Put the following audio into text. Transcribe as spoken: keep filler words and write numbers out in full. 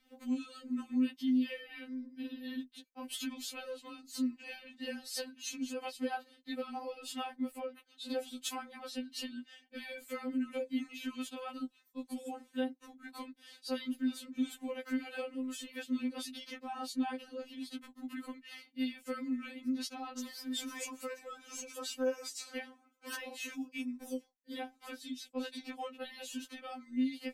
Hovederne nogle af de lidt opstillelsesvalg, som jeg selv synes var svært. Det var at snakke med folk, så derfor så tvang jeg mig selv til fyrre minutter inden showet startede, og gå rundt blandt publikum. Så jeg indspillede som lydspor, der kører der noget musik og sådan noget, og så gik jeg bare og snakkede og hilste på publikum i fyrre minutter inden det startede. Så jeg ikke følte noget, jeg synes var sværest. Ja, og så show inden bro. Ja, præcis. Og så gik jeg rundt, og jeg synes det var mega